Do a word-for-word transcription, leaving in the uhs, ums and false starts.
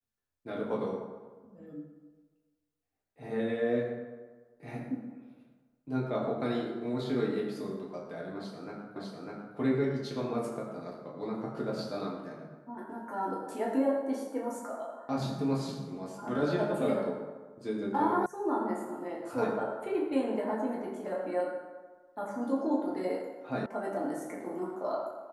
なるほど。へえ。え、なんか他に面白いエピソードとかってありましたなんかありましたなんかこれが一番まずかったなとか、お腹下したなみたいな。あ、なんかあの、ティラピアって知ってますか？あ、知ってます、知ってます。あ、なんブラジルかティラ、とかだと全然食べああ、ます。そうなんですかね。そう、はい。あの、フィリピンで初めてティラピア、あ、フードコートではい。食べたんですけど、なんか、